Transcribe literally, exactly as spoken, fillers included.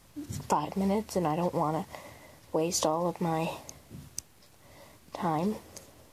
five minutes and I don't want to waste all of my time.